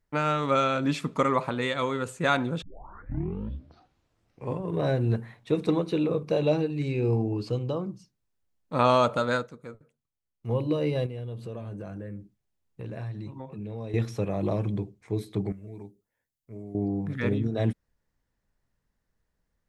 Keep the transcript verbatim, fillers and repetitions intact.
انا ماليش في الكرة المحلية قوي، بس يعني مش. اه بقى ال- شفت الماتش اللي هو بتاع الاهلي وصن داونز. اه، تابعته كده. والله يعني انا بصراحة زعلان الاهلي هو ان هو يخسر على ارضه في وسط جمهوره وب غريب. ثمانين الف.